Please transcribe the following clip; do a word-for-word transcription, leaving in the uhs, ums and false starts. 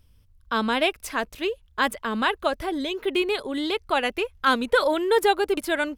আমার এক ছাত্রী আজ আমার কথা লিঙ্কডইনে উল্লেখ করাতে আমি তো অন্য জগতে বিচরণ